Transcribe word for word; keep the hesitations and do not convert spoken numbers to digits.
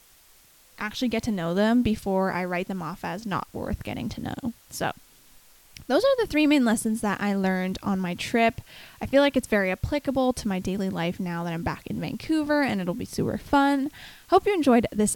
actually get to know them before I write them off as not worth getting to know. So those are the three main lessons that I learned on my trip. I feel like it's very applicable to my daily life now that I'm back in Vancouver, and it'll be super fun. Hope you enjoyed this